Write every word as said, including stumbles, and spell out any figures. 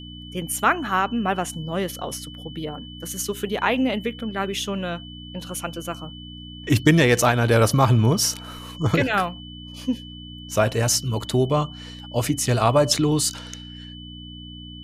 den Zwang haben, mal was Neues auszuprobieren. Das ist so für die eigene Entwicklung, glaube ich, schon eine interessante Sache. Ich bin ja jetzt einer, der das machen muss. Genau. Seit ersten Oktober offiziell arbeitslos.